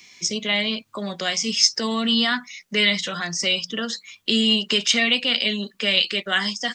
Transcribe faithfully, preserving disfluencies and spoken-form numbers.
y trae como toda esa historia de nuestros ancestros y qué chévere que, el, que, que todas estas